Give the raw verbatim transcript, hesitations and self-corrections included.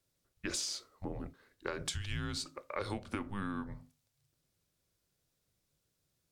yes moment. Yeah, in two years, I hope that we're